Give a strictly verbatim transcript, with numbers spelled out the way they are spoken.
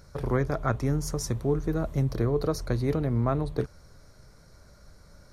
Rueda, Atienza, Sepúlveda, entre otras, cayeron en manos del